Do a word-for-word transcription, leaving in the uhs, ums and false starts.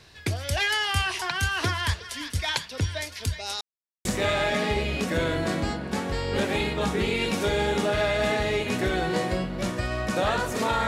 Kijken, begint nog niet te lijken, dat maakt